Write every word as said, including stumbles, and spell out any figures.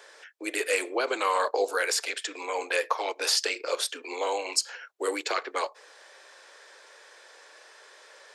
We did a webinar over at Escape Student Loan Debt called The State of Student Loans, where we talked about